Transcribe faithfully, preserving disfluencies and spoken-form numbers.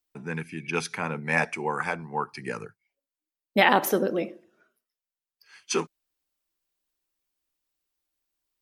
than if you just kind of met or hadn't worked together. Yeah, absolutely. So